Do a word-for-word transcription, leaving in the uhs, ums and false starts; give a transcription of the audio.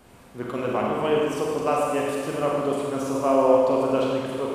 wykonywaniu. Województwo podlaskie w tym roku dofinansowało to wydarzenie